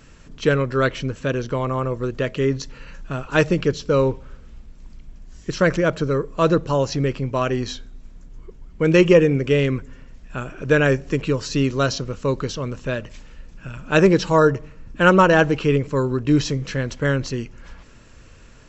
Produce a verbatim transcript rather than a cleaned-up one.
general direction the Fed has gone on over the decades. Uh, I think it's, though, it's frankly up to the other policymaking bodies. When they get in the game, uh, then I think you'll see less of a focus on the Fed. Uh, I think it's hard, and I'm not advocating for reducing transparency.